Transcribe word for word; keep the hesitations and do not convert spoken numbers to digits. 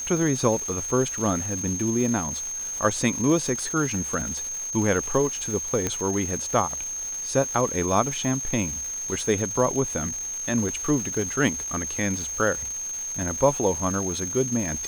After the result of the first run had been duly announced, our Saint Louis excursion friends, who had approached to the place where we had stopped, set out a lot of champagne, which they had brought with them, and which proved a good drink on a Kansas prairie, and a buffalo hunter was a good man